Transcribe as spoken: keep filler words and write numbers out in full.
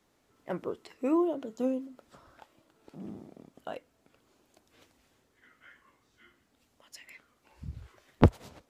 Number two, number three, number mm, wait. One second.